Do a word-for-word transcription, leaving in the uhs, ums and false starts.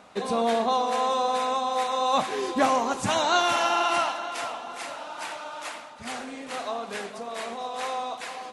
走要走